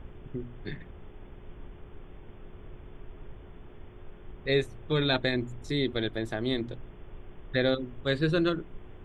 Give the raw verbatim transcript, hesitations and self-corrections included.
Es por la, pen- sí, por el pensamiento. Pero pues eso no.